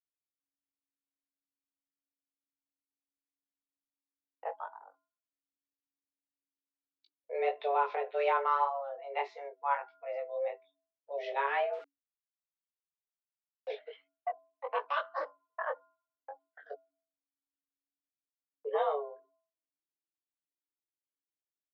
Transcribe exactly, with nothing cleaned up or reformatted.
Meto à frente do Yamal em décimo quarto, por exemplo, meto os Gaio. Não.